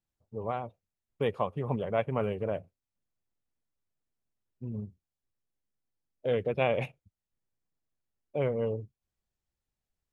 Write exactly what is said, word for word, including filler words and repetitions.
หรือว่าเสกของที่ผมอยากได้ขึ้นมาเลยก็ได้อืมเออก็ใช่เออเออ